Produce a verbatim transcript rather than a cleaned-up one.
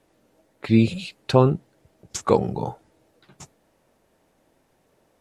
Crichton, Congo.